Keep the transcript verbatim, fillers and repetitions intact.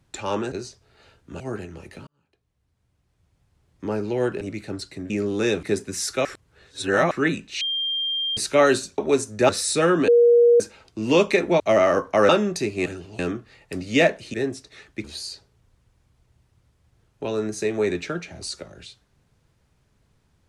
Thomas, my Lord and my God. My Lord, and he becomes con- he lived because the scars are preached. The scars was done. Sermon. Look at what are, are, are unto him, and yet he convinced because, well, in the same way the church has scars.